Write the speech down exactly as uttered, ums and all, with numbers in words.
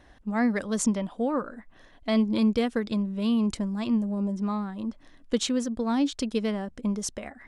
Margaret listened in horror, and endeavored in vain to enlighten the woman's mind, but she was obliged to give it up in despair.